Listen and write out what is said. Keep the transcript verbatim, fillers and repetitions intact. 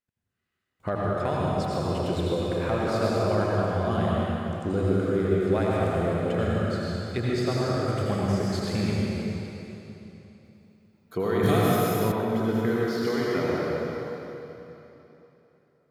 HarperCollins published his book, How to Sell Art Online, Live a Creative Life on Your Own Terms, in the summer of twenty sixteen. Corey Hunt, welcome to the Fearless Storyteller.